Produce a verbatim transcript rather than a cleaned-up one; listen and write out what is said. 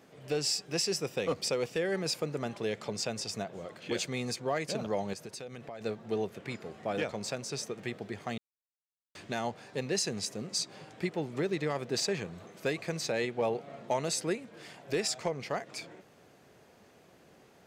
There's, this is the thing. Oh. So Ethereum is fundamentally a consensus network, yeah. which means right yeah. and wrong is determined by the will of the people, by the yeah. consensus that the people behind. Now, in this instance, people really do have a decision. They can say, well, honestly, this contract